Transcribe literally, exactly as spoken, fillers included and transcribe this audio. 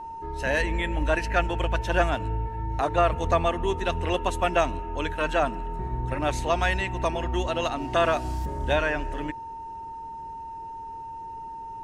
Saya ingin menggariskan beberapa cadangan agar Kota Marudu tidak terlepas pandang oleh kerajaan, kerana selama ini Kota Marudu adalah antara daerah yang termiskin.